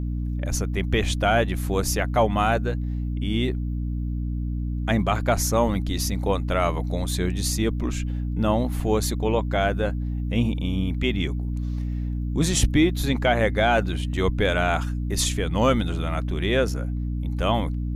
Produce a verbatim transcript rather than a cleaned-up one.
essa tempestade fosse acalmada e a embarcação em que se encontrava com os seus discípulos não fosse colocada em, em perigo. Os espíritos encarregados de operar esses fenômenos da natureza, então,